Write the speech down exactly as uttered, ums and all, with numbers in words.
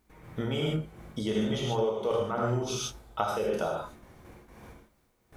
Mi y el mismo doctor Magnus acepta.